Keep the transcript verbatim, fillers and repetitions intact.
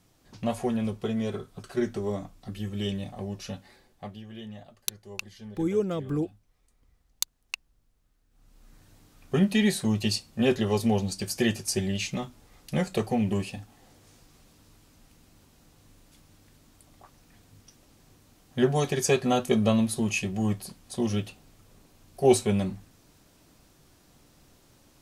на фоне, например, открытого объявления, а лучше объявления открытого в режиме редактирования. Поинтересуйтесь, нет ли возможности встретиться лично, ну и в таком духе. Любой отрицательный ответ в данном случае будет служить косвенным